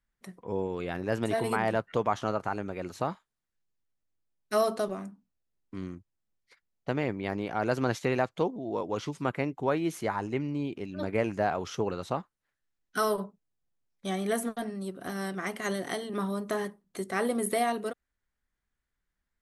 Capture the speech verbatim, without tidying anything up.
اوه، يعني لازم يكون سهل معايا جدا. لابتوب عشان اقدر اتعلم المجال ده، صح؟ اه طبعا. امم تمام، يعني آه، لازم أنا اشتري لابتوب و- واشوف مكان كويس يعلمني المجال ده او الشغل ده، صح؟ اه يعني لازم يبقى معاك على الاقل، ما هو انت هتتعلم ازاي على البرامج